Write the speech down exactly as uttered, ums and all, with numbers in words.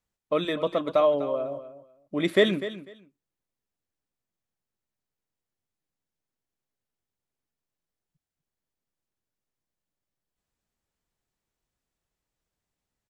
قول لي البطل بتاعه آه، وليه فيلم.